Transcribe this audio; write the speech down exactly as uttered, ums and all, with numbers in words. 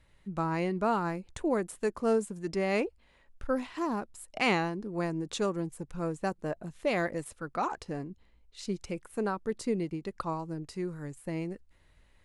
By and by, towards the close of the day, perhaps, and when the children suppose that the affair is forgotten, she takes an opportunity to call them to her, saying,